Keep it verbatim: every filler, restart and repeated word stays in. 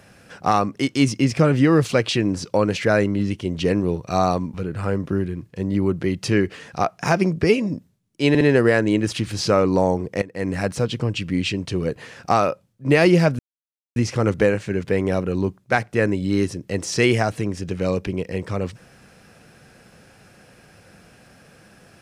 Um, is is kind of your reflections on Australian music in general, um, but at Homebrewed, and, and you would be too. Uh, having been in and around the industry for so long and, and had such a contribution to it, uh, now you have this kind of benefit of being able to look back down the years and, and see how things are developing and kind of